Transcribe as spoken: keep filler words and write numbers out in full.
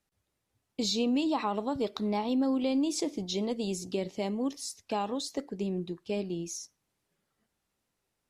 Jimmy yeɛreḍ ad iqenneɛ imawlan-is ad t-ǧǧen ad yezger tamurt s tkerrust akked yimddukal-is.